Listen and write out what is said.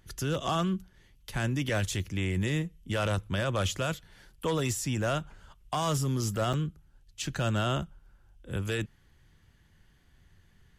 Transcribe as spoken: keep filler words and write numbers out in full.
yaptığı an kendi gerçekliğini yaratmaya başlar. Dolayısıyla ağzımızdan çıkana ve